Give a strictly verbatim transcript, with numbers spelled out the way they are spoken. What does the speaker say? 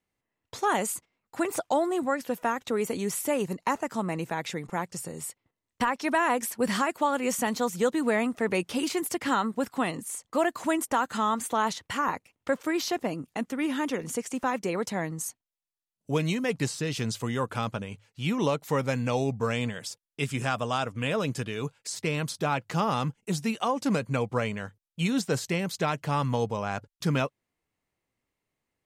Plus, Quince only works with factories that use safe and ethical manufacturing practices. Pack your bags with high-quality essentials you'll be wearing for vacations to come with Quince. Go to quince.com slash pack for free shipping and three sixty-five day returns. When you make decisions for your company, you look for the no-brainers. If you have a lot of mailing to do, Stamps dot com is the ultimate no-brainer. Use the Stamps dot com mobile app to mail